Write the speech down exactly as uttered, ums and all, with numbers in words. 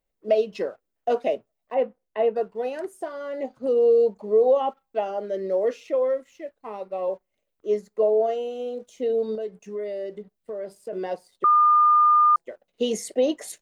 major. Okay. I have, I have a grandson who grew up on the North Shore of Chicago, is going to Madrid for a semester. He speaks